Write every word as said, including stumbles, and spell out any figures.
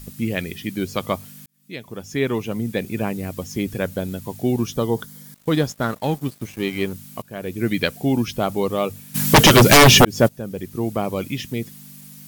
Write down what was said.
a pihenés időszaka. Ilyenkor a szélrózsa minden irányába szétrebbennek a kórustagok, hogy aztán augusztus végén akár egy rövidebb kórustáborral, vagy csak az első szeptemberi próbával ismét